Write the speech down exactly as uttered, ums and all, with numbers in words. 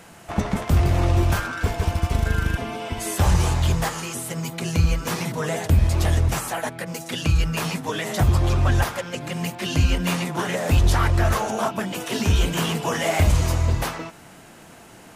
सोने की नली से निकली ये नीली बुलेट, चलती सड़क निकली ये नीली बुलेट, चमकी पलक निक निकली ये नीली बुलेट, पीछा करो अब निकली ये नीली बुलेट।